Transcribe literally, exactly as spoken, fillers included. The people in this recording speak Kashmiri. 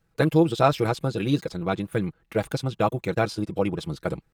تٔمۍ تھوٚو زٕ ساس شُراہَس منٛز ریلیز گژھن واجٮ۪ن فلم ٹریفکس منٛز ڈاکو کردار سۭتۍ بالی ووڈس منٛز قدم۔